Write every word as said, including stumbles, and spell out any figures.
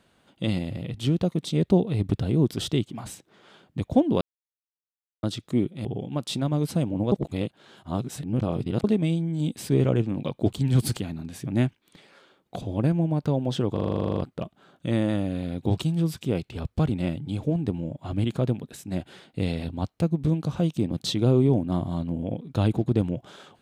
えー、住宅地へと舞台を移していきます。で今度は同じく、えーまあ、血生臭いものがここでアグセルのラウディラでメインに据えられるのがご近所付き合いなんですよね。これもまた面白かった。えー、ご近所付き合いってやっぱりね、日本でもアメリカでもですね、えー、全く文化背景の違うようなあの外国でも